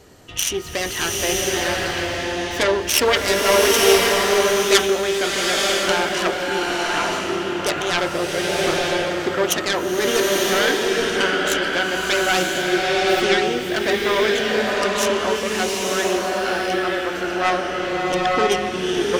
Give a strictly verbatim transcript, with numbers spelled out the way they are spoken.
She's fantastic. So short anthology, definitely something that uh, helped me uh, get me out of Belfast. So go check out Lydia Cooper. Um, she's done the Playwright series of anthologies, and she also has stories uh, in other books as well, including the book